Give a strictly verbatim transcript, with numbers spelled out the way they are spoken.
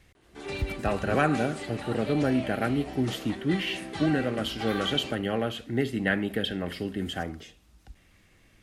D'altra banda, el corredor mediterrani constituïx una de les zones espanyoles més dinàmiques en els últims anys.